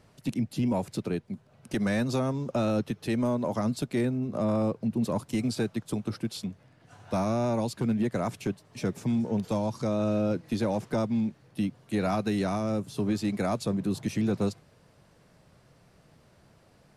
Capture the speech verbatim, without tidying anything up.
im Team aufzutreten, gemeinsam äh, die Themen auch anzugehen äh, und uns auch gegenseitig zu unterstützen. Daraus können wir Kraft schöpfen und auch äh, diese Aufgaben, die gerade ja, so wie sie in Graz waren, wie du es geschildert hast,